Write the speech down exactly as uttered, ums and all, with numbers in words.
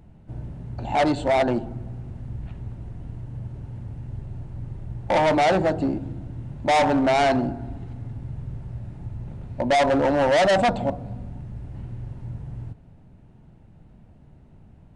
الحريص عليه، وهو معرفة بعض المعاني وبعض الأمور، وهذا فتح